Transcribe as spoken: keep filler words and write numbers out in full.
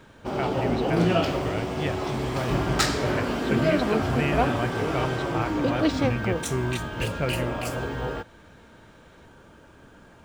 How he was going yeah. right? Yeah, he was right. Okay. So he used to land in like the farmer's parking lot and get food and tell you